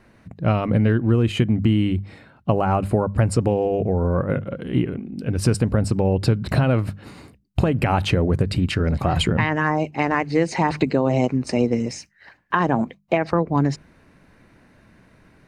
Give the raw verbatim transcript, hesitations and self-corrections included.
Um, and there really shouldn't be allowed for a principal or a, an assistant principal to kind of play gotcha with a teacher in the classroom. And I and I just have to go ahead and say this. I don't ever want to